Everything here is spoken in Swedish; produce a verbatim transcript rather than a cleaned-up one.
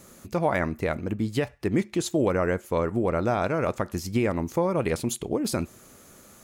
inte ha en till en, men det blir jättemycket svårare för våra lärare att faktiskt genomföra det som står i sen.